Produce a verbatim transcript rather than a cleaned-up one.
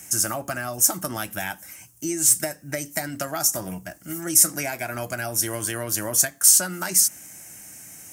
is an Open L, something like that, is that they tend to rust a little bit. And recently I got an Open L zero zero zero six, and nice